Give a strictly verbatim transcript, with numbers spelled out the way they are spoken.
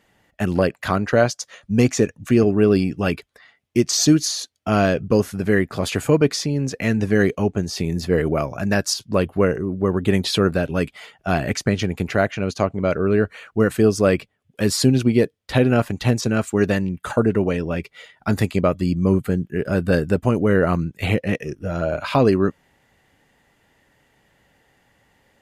and light contrasts makes it feel really like it suits uh, both the very claustrophobic scenes and the very open scenes very well. And that's like where, where we're getting to sort of that like uh, expansion and contraction I was talking about earlier, where it feels like as soon as we get tight enough and tense enough, we're then carted away. Like I'm thinking about the movement, uh, the, the point where um, uh, Holly re-